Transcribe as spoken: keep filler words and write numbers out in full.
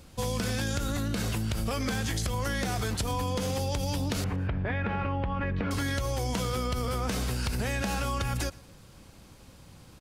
A magic story I've been told, and I don't want it to be over, and I don't have to